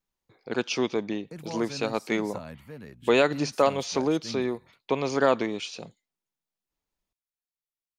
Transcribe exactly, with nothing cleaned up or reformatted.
Речу тобі, злився Гатило, бо як дістану селицею, то не зрадуєшся.